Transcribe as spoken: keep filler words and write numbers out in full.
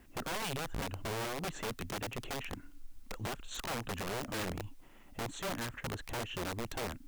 In early youthhood, we were received a good education, but left school to join the army, and soon after was commissioned as a lieutenant.